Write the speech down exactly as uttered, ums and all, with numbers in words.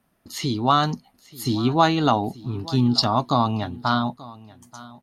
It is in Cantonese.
荃灣紫葳路唔見左個銀包